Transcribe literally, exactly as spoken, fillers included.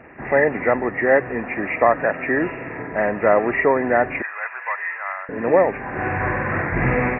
Plane, the jumbo jet, into Stock F two, and uh, we're showing that to everybody uh, in the world.